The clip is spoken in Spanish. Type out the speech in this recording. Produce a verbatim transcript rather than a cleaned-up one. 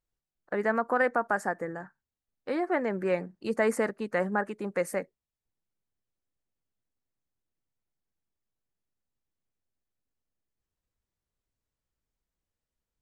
Ahorita me acordé para pasártela. Ellos venden bien y está ahí cerquita, es Marketing P C.